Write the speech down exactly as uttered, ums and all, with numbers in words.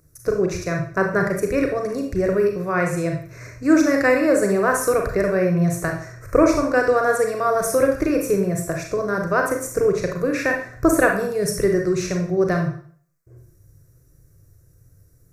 строчки. Однако теперь он не первый в Азии. Южная Корея заняла сорок первое место. В прошлом году она занимала сорок третье место, что на двадцать строчек выше по сравнению с предыдущим годом.